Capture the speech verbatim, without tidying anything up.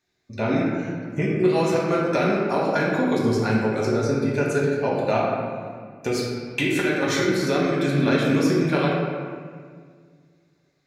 Dann hinten raus hat man dann auch einen Kokosnusseindruck. Also, da sind die tatsächlich auch da. Das geht vielleicht auch schön zusammen mit diesem leicht nussigen Charakter.